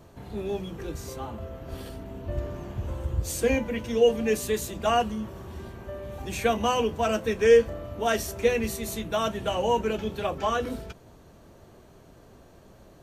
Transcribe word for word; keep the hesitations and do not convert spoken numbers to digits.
um homem cansado. Sempre que houve necessidade de chamá-lo para atender quaisquer necessidade da obra, do trabalho,